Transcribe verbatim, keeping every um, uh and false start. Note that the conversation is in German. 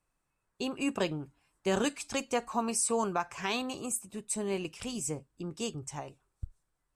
Im Übrigen, der Rücktritt der Kommission war keine institutionelle Krise, im Gegenteil.